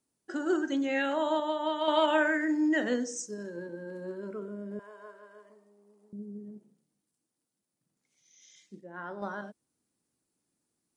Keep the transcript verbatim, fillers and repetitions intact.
그녀를 쓰른 갈라